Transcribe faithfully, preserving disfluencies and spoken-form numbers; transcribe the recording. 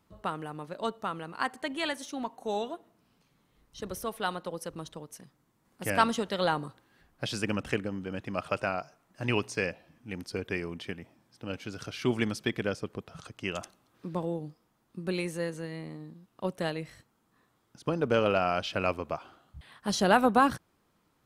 פעם למה ועוד פעם למה. אתה תגיע לאיזשהו מקור, שבסוף למה אתה רוצה את מה שאתה רוצה. אז כן. כמה שיותר למה. אז שזה גם מתחיל גם באמת עם ההחלטה, אני רוצה למצוא את הייעוד שלי. זאת אומרת שזה חשוב לי מספיק כדי לעשות פה את החקירה. ברור. בלי זה, זה עוד תהליך. אז בואי נדבר על השלב הבא. השלב הבא,